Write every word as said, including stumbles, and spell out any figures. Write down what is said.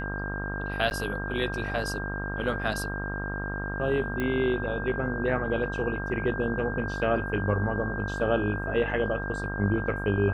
الحاسب، كلية الحاسب، علوم حاسب. طيب دي تقريبا ليها مجالات شغل كتير جدا، انت ممكن تشتغل في البرمجة، ممكن تشتغل في اي حاجة بقى تخص الكمبيوتر في